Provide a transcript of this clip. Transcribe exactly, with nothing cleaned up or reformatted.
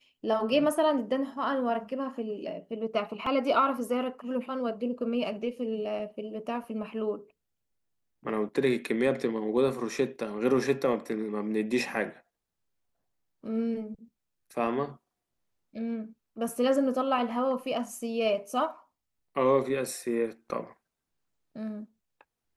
لو جه مثلا اداني حقن واركبها في ال... في البتاع، في الحاله دي اعرف ازاي اركب له الحقن واديله كميه قد ايه في ال... في البتاع في المحلول؟ ما انا قلت لك الكميه بتبقى موجوده في روشته، غير روشته ما, بت... ما بنديش حاجه. امم. فاهمه؟ امم بس لازم نطلع الهواء وفيه اساسيات، صح؟ اه في اساسيات طبعا. امم.